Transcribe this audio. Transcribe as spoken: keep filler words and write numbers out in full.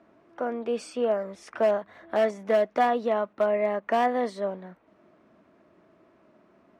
Condicions que es detalla per a cada zona.